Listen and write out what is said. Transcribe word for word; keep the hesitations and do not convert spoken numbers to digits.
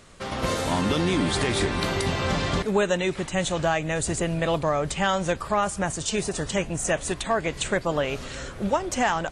On the news station. With a new potential diagnosis in Middleborough, towns across Massachusetts are taking steps to target Triple E. One town